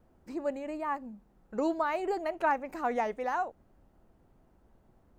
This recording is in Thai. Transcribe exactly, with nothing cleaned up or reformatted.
พี่วันนี้หรือยังรู้ไหมเรื่องนั้นกลายเป็นข่าวใหญ่ไปแล้ว